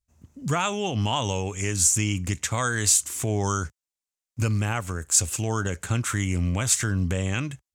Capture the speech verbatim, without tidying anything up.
Raul Malo is the guitarist for the Mavericks, a Florida country and western band.